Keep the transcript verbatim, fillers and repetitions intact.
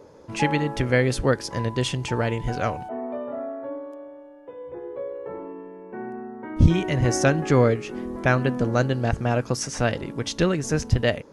contributed to various works in addition to writing his own. He and his son George founded the London Mathematical Society, which still exists today.